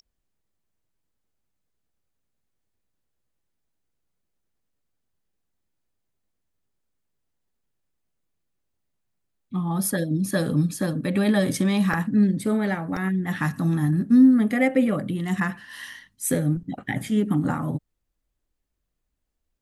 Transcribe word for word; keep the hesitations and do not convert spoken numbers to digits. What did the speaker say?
อ๋อเสริมเสริมเสริมไปด้วยเลยใช่ไหมคะอืมช่วงเวลาว่างนะคะตรงนั้นอืมมันก็ได้ประโยชน์ดีนะคะเสริมกับอาชีพของเรา